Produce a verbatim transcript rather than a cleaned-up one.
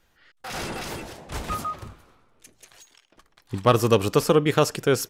I bardzo dobrze. To, co robi Husky, to jest